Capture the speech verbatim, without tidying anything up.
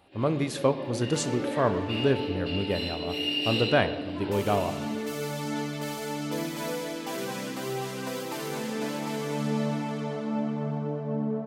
Among these folk was a dissolute farmer who lived near Mugenjala, on the bank of the Oigawa.